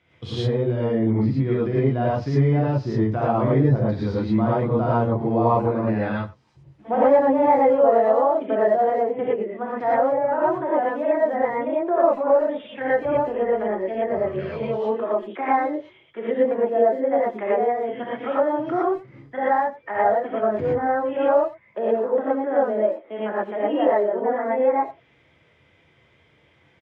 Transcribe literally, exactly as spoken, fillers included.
El municipio de Las Heras está Maile Sánchez. Así, May, contanos cómo va. Buena mañana. Buenas mañanas, la digo para vos y para toda la audiencia que tenemos ahora. Vamos a cambiar el ordenamiento por legislación que es la Secretaría de la Administración Pública Fiscal, que es una investigación de la Fiscalía de Delitos Económicos, tras haber reconocido un audio, eh, justamente donde en la Fiscalía, de alguna manera,